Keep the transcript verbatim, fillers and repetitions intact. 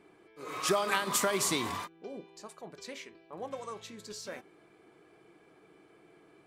John and Tracy. Ooh, tough competition. I wonder what they'll choose to say.